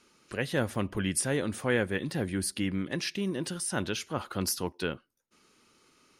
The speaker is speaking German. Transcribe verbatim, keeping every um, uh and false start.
Sprecher von Polizei und Feuerwehr Interviews geben, entstehen interessante Sprachkonstrukte.